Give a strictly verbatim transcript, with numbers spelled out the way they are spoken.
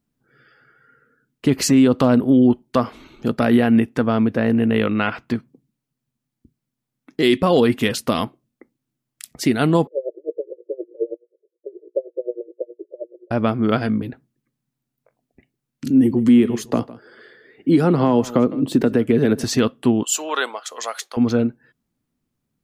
keksii jotain uutta, jotain jännittävää, mitä ennen ei ole nähty. Eipä oikeastaan. Siinä on nopea päivää myöhemmin niin kuin virusta. Ihan hauska. Sitä tekee sen, että se sijoittuu suurimmaksi osaksi tuommoiseen